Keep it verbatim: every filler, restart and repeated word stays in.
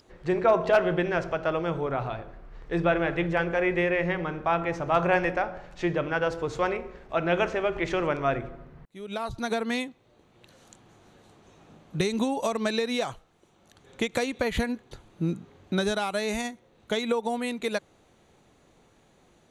जिनका उपचार विभिन्न अस्पतालों में हो रहा है। इस बारे में अधिक जानकारी दे रहे हैं मनपा के सभागृह नेता श्री जमुनादास पुस्वानी और नगर सेवक किशोर वनवारी। कि उल्लासनगर में डेंगू और मलेरिया के कई पेशेंट नज़र आ रहे हैं, कई लोगों में इनके